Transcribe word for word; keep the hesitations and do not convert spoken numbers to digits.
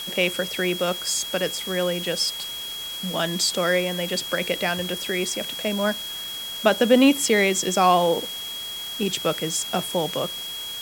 pay for three books, but it's really just one story, and they just break it down into three, so you have to pay more. But the Beneath series is all, each book is a full book.